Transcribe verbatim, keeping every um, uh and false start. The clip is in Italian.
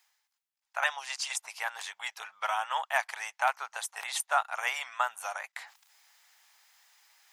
Tra i musicisti che hanno eseguito il brano è accreditato il tastierista Ray Manzarek.